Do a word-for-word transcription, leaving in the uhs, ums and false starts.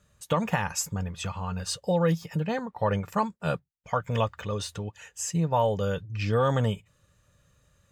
Stormcast, my name is Johannes Ulrich, and today I'm recording from a parking lot close to Seewalde, Germany.